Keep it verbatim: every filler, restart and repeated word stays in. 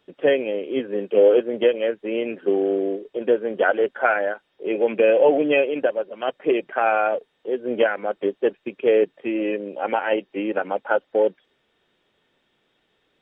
sithenge izinto ezinjengezindlu, into ezinjalo ekhaya, kumbe okunye indaba zamaphepha ezinjengama-birth certificate, ama-I D, nama-passport.